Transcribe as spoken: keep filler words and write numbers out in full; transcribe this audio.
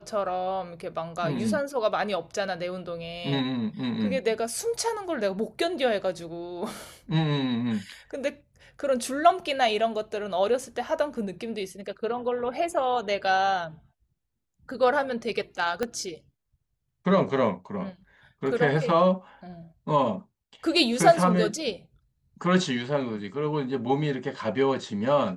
처럼 이렇게 뭔가 음, 유산소가 많이 없잖아, 내 음, 운동에. 음, 음, 그게 음, 내가 숨 차는 걸 내가 못 견뎌 해가지고. 음, 음, 음. 근데 그런 줄넘기나 이런 것들은 어렸을 때 하던 그 느낌도 있으니까 그런 걸로 해서 내가 그걸 하면 되겠다. 그치? 그럼, 그럼, 그럼. 응. 그렇게 그렇게, 해서, 응. 어, 그게 그렇게 유산소인 하면, 거지? 그렇지, 유산소지. 그리고 이제 몸이 이렇게 가벼워지면,